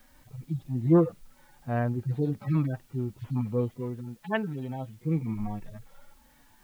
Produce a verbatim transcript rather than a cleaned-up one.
of Eastern Europe. And we can sort of come back to, to some of those stories and, and the United Kingdom, I might add.